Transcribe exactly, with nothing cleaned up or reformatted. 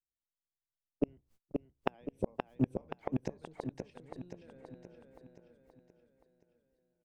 عارف اه. بتحط صوص البشاميل،